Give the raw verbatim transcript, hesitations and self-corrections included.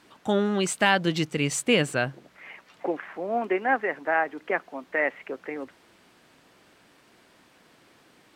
com um estado de tristeza? Confundem. Na verdade, o que acontece que eu tenho